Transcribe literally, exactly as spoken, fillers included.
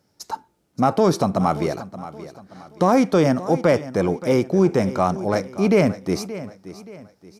Mä toistan tämän vielä. Taitojen opettelu ei kuitenkaan ole identtistä